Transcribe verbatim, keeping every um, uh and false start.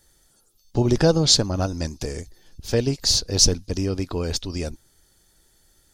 Publicado semanalmente, Felix es el periódico estudiantil